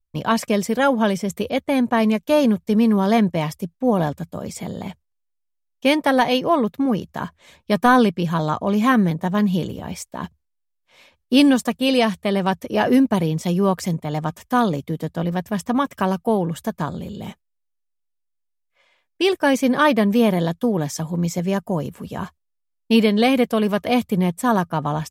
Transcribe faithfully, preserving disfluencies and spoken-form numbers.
Niin askelsi rauhallisesti eteenpäin ja keinutti minua lempeästi puolelta toiselle. Kentällä ei ollut muita, ja tallipihalla oli hämmentävän hiljaista. Innosta kiljahtelevat ja ympäriinsä juoksentelevat tallitytöt olivat vasta matkalla koulusta tallille. Vilkaisin aidan vierellä tuulessa humisevia koivuja. Niiden lehdet olivat ehtineet salakavalasti